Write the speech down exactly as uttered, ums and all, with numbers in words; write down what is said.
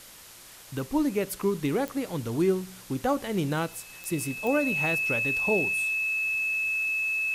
The pulley gets screwed directly on the wheel without any nuts since it already has threaded holes.